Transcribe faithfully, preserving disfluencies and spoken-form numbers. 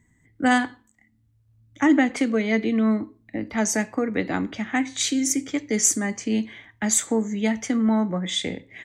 و البته باید اینو تذکر بدم که هر چیزی که قسمتی از هویت ما باشه